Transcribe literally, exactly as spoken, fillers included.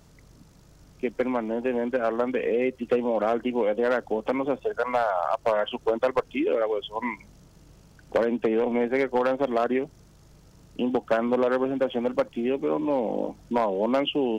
que permanentemente hablan de ética y moral, tipo Edgar Acosta, no se acercan a, a pagar su cuenta al partido, ¿verdad? Pues son cuarenta y dos meses que cobran salario invocando la representación del partido, pero no, no abonan su,